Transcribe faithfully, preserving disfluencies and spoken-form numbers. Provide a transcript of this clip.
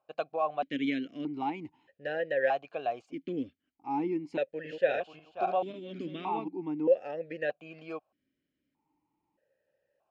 natagpo ang material online na na-radicalize ito. Ayon sa pulisya, tumawag umano ang binatilyo